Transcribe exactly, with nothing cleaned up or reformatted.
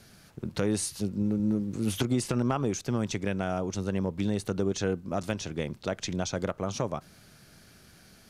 To jest, z drugiej strony mamy już w tym momencie grę na urządzenie mobilne, jest to The Witcher Adventure Game, tak? Czyli nasza gra planszowa.